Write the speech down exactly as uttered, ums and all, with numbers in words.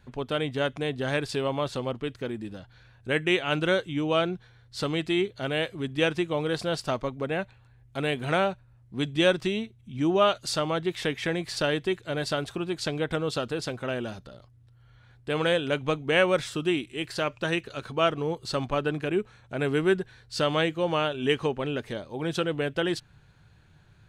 પોતાની જાતને જાહેર સેવામાં સમર્પિત કરી દીધા. રેડ્ડી આંધ્ર યુવાન સમિતિ અને વિદ્યાર્થી કોંગ્રેસના સ્થાપક બન્યા અને ઘણા વિદ્યાર્થી, યુવા, સામાજિક, શૈક્ષણિક, સાહિત્યિક અને સાંસ્કૃતિક સંગઠનો સાથે સંકળાયેલા હતા. તેમણે લગભગ બે વર્ષ સુધી એક સાપ્તાહિક અખબારનું સંપાદન કર્યું અને વિવિધ સામાયિકોમાં લેખો પણ લખ્યા. ઓગણીસો ને બેતાલીસ